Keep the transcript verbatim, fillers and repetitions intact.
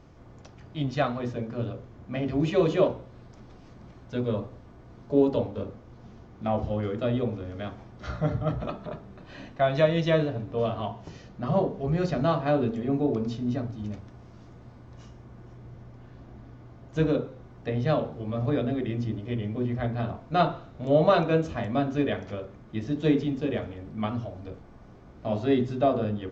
印象会深刻的美图秀秀，这个郭董的老婆有在用的，有没有？开玩笑，因为现在是很多了哈。然后我没有想到还有人有用过文青相机呢。这个等一下我们会有那个连结，你可以连过去看看哦。那摩曼跟彩曼这两个也是最近这两年蛮红的，哦，所以知道的人也。